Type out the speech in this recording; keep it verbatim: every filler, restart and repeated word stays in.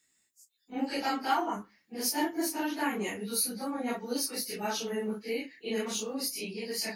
Муки Тантала – нестерпне страждання від усвідомлення близькості бажаної мети і неможливості її досягти.